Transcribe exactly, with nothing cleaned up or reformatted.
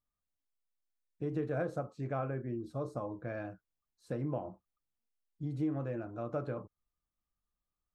你藉著喺十字架裏邊所受嘅死亡，以致我哋能夠得着